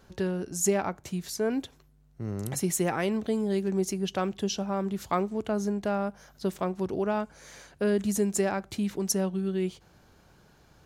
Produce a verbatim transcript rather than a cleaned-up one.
die sehr aktiv sind, mhm. sich sehr einbringen, regelmäßige Stammtische haben. Die Frankfurter sind da, also Frankfurt-Oder, äh, die sind sehr aktiv und sehr rührig.